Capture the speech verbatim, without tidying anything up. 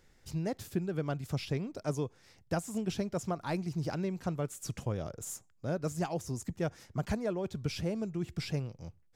ich nett finde, wenn man die verschenkt. Also das ist ein Geschenk, das man eigentlich nicht annehmen kann, weil es zu teuer ist. Ne? Das ist ja auch so. Es gibt ja, man kann ja Leute beschämen durch Beschenken.